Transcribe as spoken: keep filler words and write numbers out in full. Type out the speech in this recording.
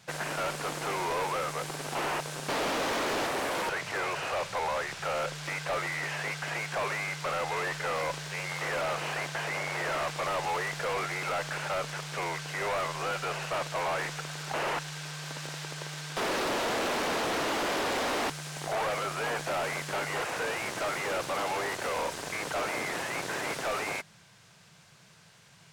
Center two, over. Secure satellite, uh, Italy six, Italy, Bravo Echo, India six, India, Bravo Echo, Lilac Sat two, Q R Z satellite. Q R Z, Italia six, Italia, Bravo Echo, Italy six, Italy.